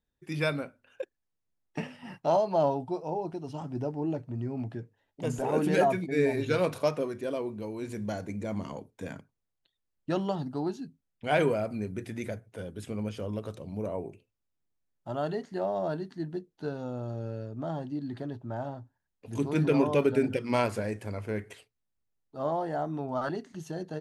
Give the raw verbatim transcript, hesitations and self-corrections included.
انا. اه ما هو كو- هو كده صاحبي ده بقول لك من يومه كده. كان بس انا بيحاول سمعت يلعب ان فيا جانا عشان. اتخطبت يلا واتجوزت بعد الجامعه وبتاع. يلا اتجوزت. ايوه يا ابني، البت دي كانت بسم الله ما شاء الله، كانت اموره قوي. انا قالت لي اه قالت لي البت آه، مها دي اللي كانت معاها. كنت بتقول انت لي اه مرتبط انت ده. بمها ساعتها انا فاكر. اه يا عم وقالت لي ساعتها